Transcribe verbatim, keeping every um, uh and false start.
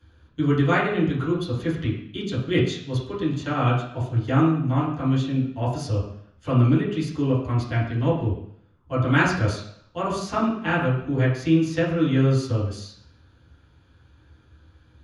We were divided into groups of fifty, each of which was put in charge of a young non-commissioned officer from the military school of Constantinople or Damascus, or of some Arab who had seen several years' service.